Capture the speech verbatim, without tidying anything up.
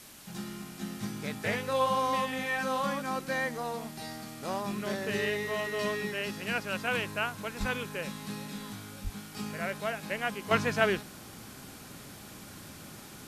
Que tengo miedo y no tengo dónde. No tengo dónde. Señora, ¿se la sabe esta? ¿Cuál se sabe usted? Pero a ver, ¿cuál? Venga aquí, ¿cuál se sabe usted?